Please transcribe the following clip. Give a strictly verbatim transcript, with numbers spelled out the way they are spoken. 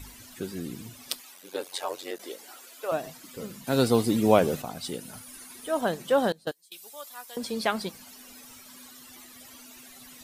就是一个桥接点啊。对对、嗯，那个时候是意外的发现啊，就很就很神奇。不过它跟清香型